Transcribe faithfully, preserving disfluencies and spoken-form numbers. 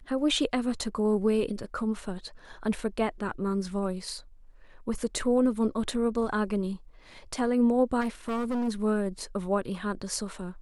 How was she ever to go away into comfort and forget that man's voice, with the tone of unutterable agony, telling more by far than his words of what he had to suffer?